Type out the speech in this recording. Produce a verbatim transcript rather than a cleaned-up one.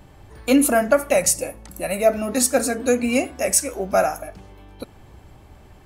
In front of text है, यानी कि आप नोटिस कर सकते हो कि ये टेक्स्ट के ऊपर आ रहा है।